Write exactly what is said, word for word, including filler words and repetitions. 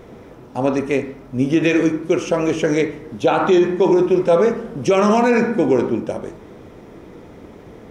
আমাদেরকে নিজেদের ঐক্যের সঙ্গে সঙ্গে জাতীয় ঐক্য গড়ে তুলতে হবে, জনগণের ঐক্য গড়ে তুলতে হবে।